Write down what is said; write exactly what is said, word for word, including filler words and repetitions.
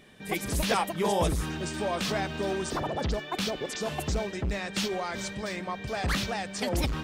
Take to stop yours. As far as rap goes, I don't know. It's only natural. I explain my plat plateau.